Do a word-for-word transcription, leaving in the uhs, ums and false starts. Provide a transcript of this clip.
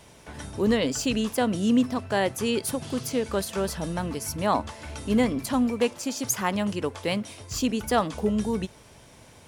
오늘 십이 점 이 미터까지 솟구칠 것으로 전망됐으며 이는 천구백칠십사 년 기록된 십이 점 공구 미터